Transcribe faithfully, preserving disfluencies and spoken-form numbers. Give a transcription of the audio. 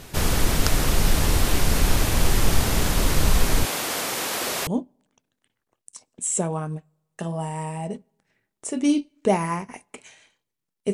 So I'm glad to be back.